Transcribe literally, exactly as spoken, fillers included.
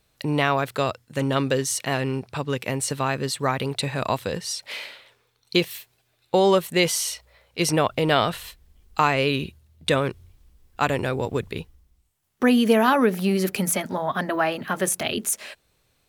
now I've got the numbers and public and survivors writing to her office. If all of this is not enough, I don't, I don't know what would be. Bree, there are reviews of consent law underway in other states.